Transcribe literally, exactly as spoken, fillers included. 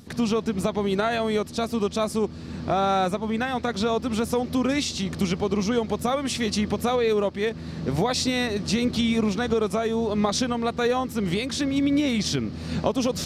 którzy o tym zapominają i od czasu do czasu e, zapominają także o tym, że są turyści, którzy podróżują po całym świecie i po całej Europie właśnie dzięki różnego rodzaju maszynom latającym, większym i mniejszym. Otóż od